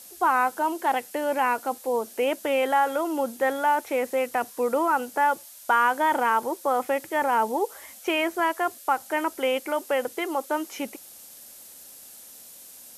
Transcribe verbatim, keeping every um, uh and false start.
పాకం కరెక్ట్‌గా రాకపోతే పేలాలు ముద్దల్లా చేసేటప్పుడు అంత బాగా రావు, పర్ఫెక్ట్‌గా రావు. చేశాక పక్కన ప్లేట్‌లో పెడితే మొత్తం చితి